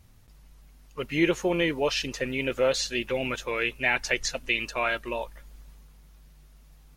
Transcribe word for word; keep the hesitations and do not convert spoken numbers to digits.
A beautiful new Washington University dormitory now takes up the entire block.